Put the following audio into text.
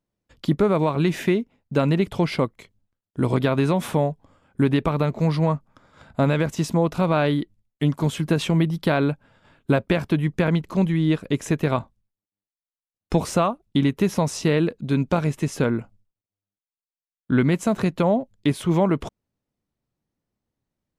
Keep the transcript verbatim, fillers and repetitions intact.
qui peuvent avoir l'effet d'un électrochoc. Le regard des enfants, le départ d'un conjoint, un avertissement au travail, une consultation médicale, la perte du permis de conduire, et cetera. Pour ça, il est essentiel de ne pas rester seul. Le médecin traitant est souvent le